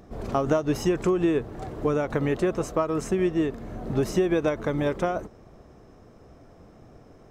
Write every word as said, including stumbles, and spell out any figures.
او دا دوسیې ټولې و دا کمیټې ته سپارل شوي دي. دوسیې بیا دا کمیټه